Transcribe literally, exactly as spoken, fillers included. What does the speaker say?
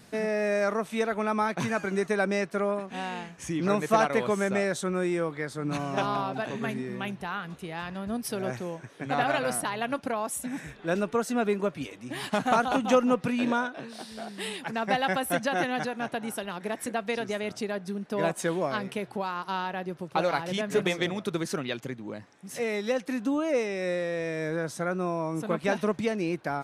Eh, Roffiera con la macchina, prendete la metro, eh. sì, non fate come me, sono io che sono no, beh, ma, in, ma in tanti, eh, no, non solo eh. tu no, Vabbè, ora no, lo no. sai, l'anno prossimo l'anno prossimo vengo a piedi, parto il giorno prima, una bella passeggiata in una giornata di sole. No, grazie davvero Ci di sta. averci raggiunto grazie a voi. Anche qua a Radio Popolare. Allora Kit, benvenuto. benvenuto, dove sono gli altri due? Eh, gli altri due eh, saranno in sono qualche qua. altro pianeta.